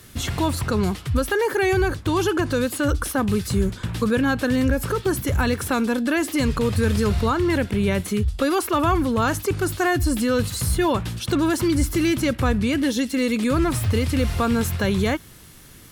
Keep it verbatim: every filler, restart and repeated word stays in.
Чайковскому. В остальных районах тоже готовятся к событию. Губернатор Ленинградской области Александр Дрозденко утвердил план мероприятий. По его словам, власти постараются сделать все, чтобы восьмидесятилетие Победы жители региона встретили по-настоящему.